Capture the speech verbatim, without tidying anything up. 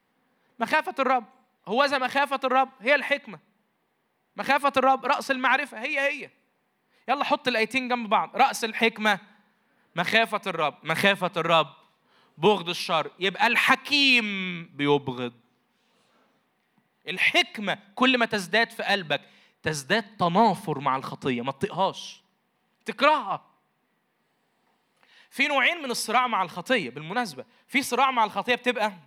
مخافة الرب، هو ذا مخافة الرب هي الحكمة. مخافة الرب رأس المعرفة، هي هي. يلا حط الآيتين جنب بعض. رأس الحكمة مخافة الرب، مخافة الرب بغض الشر. يبقى الحكيم بيبغض الحكمة. كل ما تزداد في قلبك تزداد تنافر مع الخطية، ما تطيقهاش، تكرهها. في نوعين من الصراع مع الخطية بالمناسبة. في صراع مع الخطية بتبقى